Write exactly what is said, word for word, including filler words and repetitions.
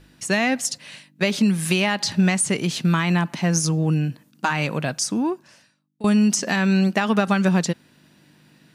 selbst, welchen Wert messe ich meiner Person bei oder zu. Und ähm, darüber wollen wir heute